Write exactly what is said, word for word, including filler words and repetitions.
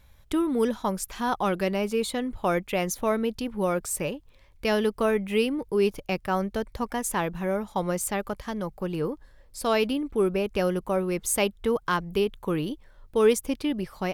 তোৰ মূল সংস্থা অৰ্গেনাইজেশ্যন ফৰ ট্ৰেন্সফৰ্মেটিভ ৱৰ্কছে তেওঁলোকৰ ড্ৰিম উইথ একাউণ্টত থকা ছাৰ্ভাৰৰ সমস্যাৰ কথা নকলেও ছয় দিন পূৰ্বে তেওঁলোকৰ ৱেবছাইটটো আপডেট কৰি পৰিস্থিতিৰ বিষয়ে